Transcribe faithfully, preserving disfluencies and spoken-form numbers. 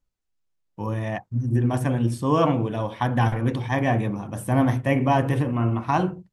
وانزل مثلا الصور، ولو حد عجبته حاجة اجيبها. بس انا محتاج بقى اتفق مع المحل